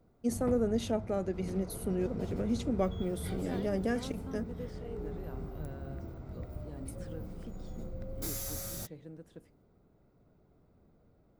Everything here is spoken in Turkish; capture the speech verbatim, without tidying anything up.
İnsanlara ne şartlarda bir hizmet sunuyorum acaba? Hiç mi bakmıyorsun yani? Yani Yani gerçekten. bazen bir de şeydir ya, eee, yani trafik yaşıyorsun, şehrinde trafik